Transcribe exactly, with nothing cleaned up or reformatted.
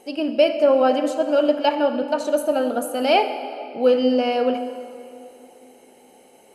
تيجي البيت، هو دي مش خدمه، يقول لك لا احنا ما بنطلعش بس على الغسالات وال وال